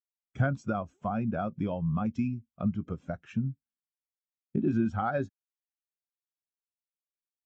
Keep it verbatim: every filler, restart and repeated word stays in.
Canst thou find out the Almighty unto perfection? It is as high as